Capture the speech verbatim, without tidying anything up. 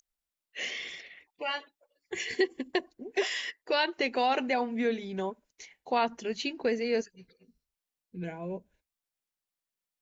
Qua- Quante corde ha un violino? quattro, cinque, sei o sette? Bravo.